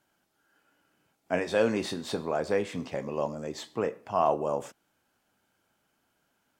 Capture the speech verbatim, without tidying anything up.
And it's only since civilization came along and they split power, wealth,